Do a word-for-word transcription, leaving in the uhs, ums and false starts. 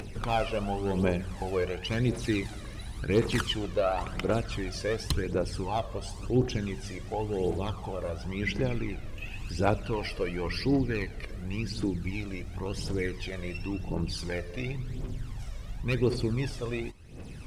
kažem u ovome, ovoj rečenici, reći ću da, braćo i sestre, da su apostoli, učenici ovo ovako razmišljali zato što još uvek nisu bili prosvećeni Duhom Svetim, nego su mislili